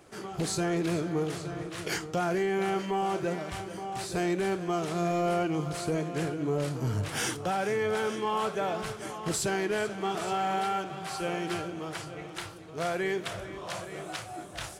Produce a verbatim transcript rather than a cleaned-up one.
حسین من قریب مادر حسین من حسین من قریب مادر حسین من حسین من غریب